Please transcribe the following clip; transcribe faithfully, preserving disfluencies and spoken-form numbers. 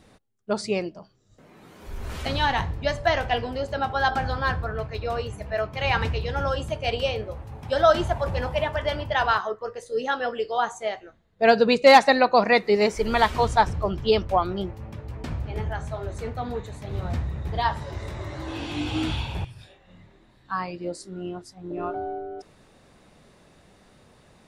Lo siento. Señora, yo espero que algún día usted me pueda perdonar por lo que yo hice, pero créame que yo no lo hice queriendo. Yo lo hice porque no quería perder mi trabajo y porque su hija me obligó a hacerlo. Pero tuviste de hacer lo correcto y decirme las cosas con tiempo a mí. Tienes razón, lo siento mucho, señora. Gracias. Ay, Dios mío, Señor.